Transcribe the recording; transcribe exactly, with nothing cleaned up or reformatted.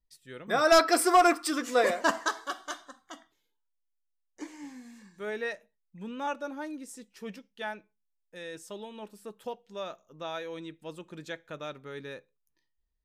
istiyorum. Ne alakası var ırkçılıkla ya? Böyle bunlardan hangisi çocukken e, salonun ortasında topla dahi oynayıp vazo kıracak kadar böyle